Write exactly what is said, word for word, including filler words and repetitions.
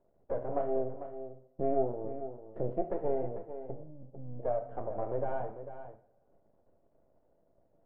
แต่ทำไมอยู่ถึงคิดไปเองจะทำออกมาไม่ได้ไม่ได้